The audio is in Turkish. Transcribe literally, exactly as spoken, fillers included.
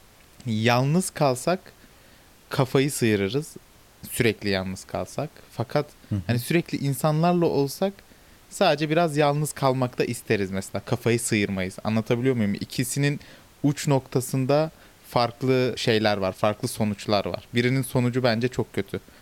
Yalnız kalsak kafayı sıyırırız. Sürekli yalnız kalsak. Fakat hı hı. hani sürekli insanlarla olsak sadece biraz yalnız kalmak da isteriz mesela. Kafayı sıyırmayız. Anlatabiliyor muyum? İkisinin uç noktasında farklı şeyler var. Farklı sonuçlar var. Birinin sonucu bence çok kötü.